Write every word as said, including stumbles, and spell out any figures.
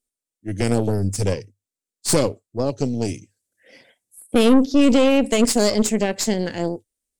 you're going to learn today. So welcome, Lee. Thank you, Dave. Thanks for the introduction. I